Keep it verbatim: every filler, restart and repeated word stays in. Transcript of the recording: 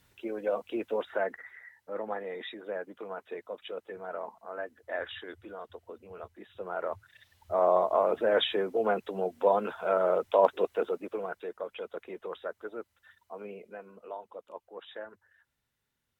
ki, hogy a két ország, a Románia és Izrael diplomáciai kapcsolatai már a, a legelső pillanatokhoz nyúlnak vissza, már a, a, az első momentumokban uh, tartott ez a diplomáciai kapcsolat a két ország között, ami nem lankadt akkor sem.